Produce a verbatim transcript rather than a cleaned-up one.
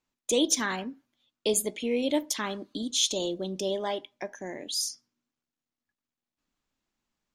Daytime is the period of time each day when daylight occurs.